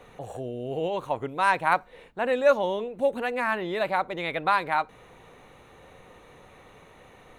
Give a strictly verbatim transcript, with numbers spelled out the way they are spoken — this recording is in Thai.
โอ้โหขอบคุณมากครับแล้วในเรื่องของพวกพนักงานอย่างนี้แหละครับเป็นยังไงกันบ้างครับ